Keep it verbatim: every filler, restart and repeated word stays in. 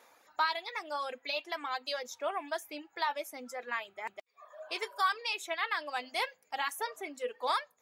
பாருங்க நாங்க ஒரு பிளேட்ல மாத்தி வச்சிட்டோம். ரொம்ப சிம்பிளாவே செஞ்சிடலாம். இத இதுக்கு காம்பினேஷனா நாங்க வந்து ரசம் செஞ்சிருக்கோம்.